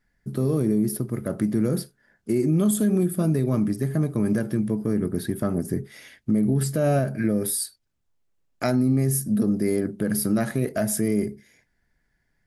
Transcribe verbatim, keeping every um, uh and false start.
todo y lo he visto por capítulos. Eh, no soy muy fan de One Piece, déjame comentarte un poco de lo que soy fan. Este, me gusta los animes donde el personaje hace